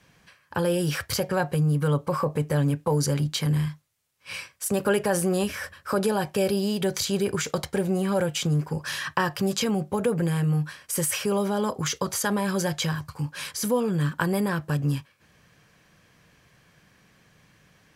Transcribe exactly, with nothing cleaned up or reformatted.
Ale jejich překvapení bylo pochopitelně pouze líčené. S několika z nich chodila Carrie do třídy už od prvního ročníku a k něčemu podobnému se schylovalo už od samého začátku, zvolna a nenápadně.